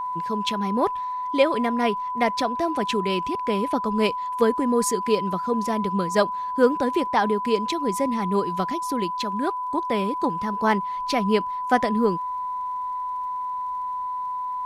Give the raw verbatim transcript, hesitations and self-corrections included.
không hai mốt. Lễ hội năm nay đặt trọng tâm vào chủ đề thiết kế và công nghệ với quy mô sự kiện và không gian được mở rộng, hướng tới việc tạo điều kiện cho người dân Hà Nội và khách du lịch trong nước, quốc tế cùng tham quan, trải nghiệm và tận hưởng